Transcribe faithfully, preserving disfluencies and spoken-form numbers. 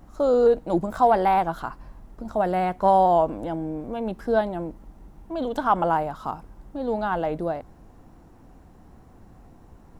คือหนูเพิ่งเข้าวันแรกอะค่ะเพิ่งเข้าวันแรกก็ยังไม่มีเพื่อนยังไม่รู้จะทำอะไรอะค่ะไม่รู้งานอะไรด้วย